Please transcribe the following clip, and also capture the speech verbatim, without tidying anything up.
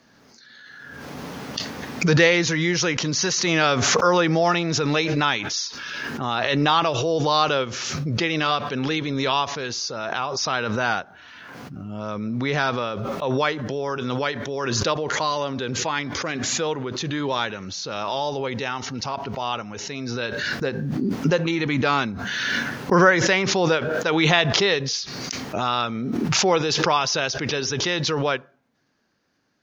The days are usually consisting of early mornings and late nights, uh, and not a whole lot of getting up and leaving the office uh, outside of that. Um, we have a, a whiteboard, and the whiteboard is double columned and fine print filled with to-do items, uh, all the way down from top to bottom with things that that that need to be done. We're very thankful that that we had kids um, for this process, because the kids are what